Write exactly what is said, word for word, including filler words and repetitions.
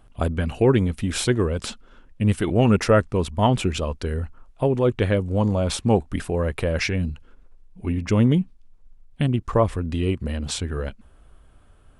I've been hoarding a few cigarettes, and if it won't attract those bouncers out there, I would like to have one last smoke before I cash in. Will you join me?" And he proffered the ape man a cigarette.